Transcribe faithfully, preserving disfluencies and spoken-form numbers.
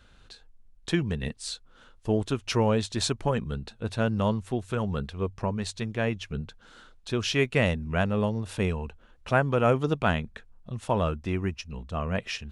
Two minutes. Thought of Troy's disappointment at her non-fulfillment of a promised engagement, till she again ran along the field, clambered over the bank, and followed the original direction.